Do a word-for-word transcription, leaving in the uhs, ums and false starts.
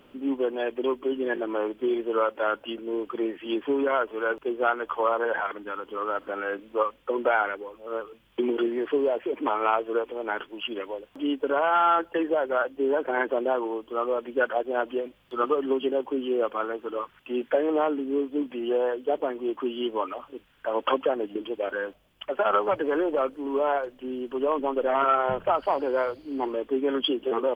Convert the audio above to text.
လူပဲနဲ့သူတို့ပြည်နေတဲ့နာမည်ကြီးဆိုတာဒါဒီမိုကရေစီဆိုရဆိုတဲ့ကိစ္စနဲ့ခေါ်ရတဲ့ဟာမျိုးကြတော့ကျွန်တော်ကပြန်လဲသုံးသပ်ရတယ်ပေါ့ဒီမိုကရေစီဆိုရစစ်မှန်လားဆိုတဲ့တနာတစ်ခုရှိတယ်ပေါ့ဒီတရားကိစ္စကဒီကခံစံတာကိုကျွန်တော်တို့အဓိကထားခြင်းအပြင်ကျွန်တော်တို့လိုချင်တဲ့ခွင့်ရရပါလဲဆိုတော့ဒီတိုင်းသားလူမျိုးစုတွေရဲ့ရပ်ပိုင်ခွင့်ခွင့်ရပေါ့နော်ဒါကိုထောက်ပြနေခြင်းဖြစ်ပါတယ်အစားတော့တကယ်လို့ကသူကဒီပူဇော်ဆောင်တရားစဆောက်တဲ့နာမည်ပေးခဲ့လို့ရှိရင်ကျွန်တော်